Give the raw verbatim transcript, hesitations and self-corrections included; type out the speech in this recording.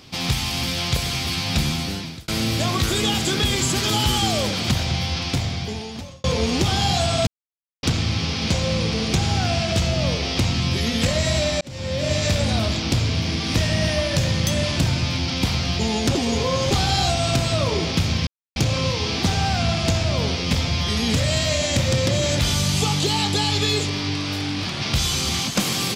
Now repeat after me, sing along.